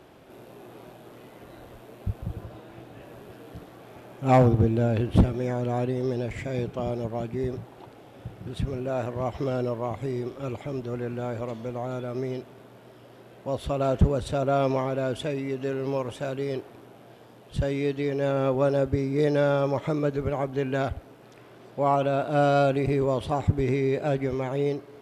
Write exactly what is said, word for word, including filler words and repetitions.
أعوذ بالله السميع العليم من الشيطان الرجيم. بسم الله الرحمن الرحيم. الحمد لله رب العالمين، والصلاة والسلام على سيد المرسلين سيدنا ونبينا محمد بن عبد الله وعلى آله وصحبه أجمعين.